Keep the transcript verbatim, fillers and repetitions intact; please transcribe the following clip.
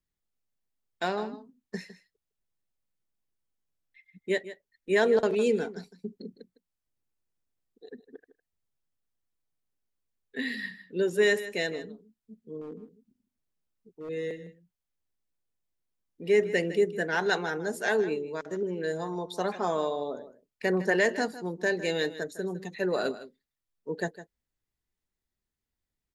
آه. ي يالّا بينا. لُذاذ كانوا. إمم. و جدًا، جدًا، علّق مع الناس أوي، وبعدين هُم بصراحة كانوا تلاتة في منتهى الجمال، تمثيلهم كان حلو أوي، وكانت